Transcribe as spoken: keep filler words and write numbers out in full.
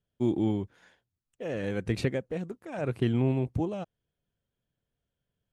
O, o... É, vai ter que chegar perto do cara, que ele não, não pula.